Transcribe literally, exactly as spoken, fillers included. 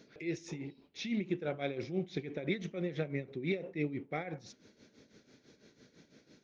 esse time que trabalha junto, Secretaria de Planejamento e a T U e Pardes,